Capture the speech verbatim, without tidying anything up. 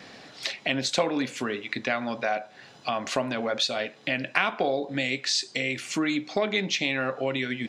And it's totally free. You could download that um, from their website. And Apple makes a free plug-in chainer audio